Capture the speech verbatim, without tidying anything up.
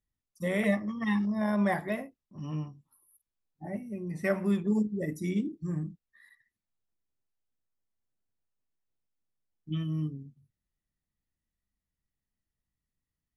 thế hãng, hãng uh, Merc ấy. Ừ. Đấy, xem vui vui giải trí. Ừ. Ừ.